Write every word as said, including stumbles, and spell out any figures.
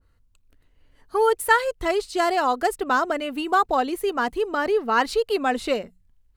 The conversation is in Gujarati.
હું ઉત્સાહિત થઈશ જ્યારે ઓગસ્ટમાં મને વીમા પોલિસીમાંથી મારી વાર્ષિકી મળશે.